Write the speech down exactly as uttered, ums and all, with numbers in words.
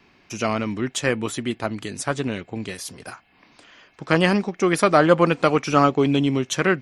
주장하는 물체의 모습이 담긴 사진을 공개했습니다. 북한이 한국 쪽에서 날려보냈다고 주장하고 있는 이 물체를